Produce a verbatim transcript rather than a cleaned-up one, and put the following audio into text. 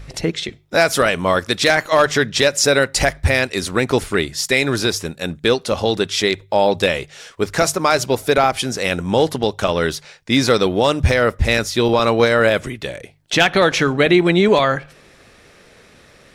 it takes you. That's right, Mark. The Jack Archer Jet Setter Tech Pant is wrinkle-free, stain-resistant, and built to hold its shape all day. With customizable fit options and multiple colors, these are the one pair of pants you'll want to wear every day. Jack Archer, ready when you are.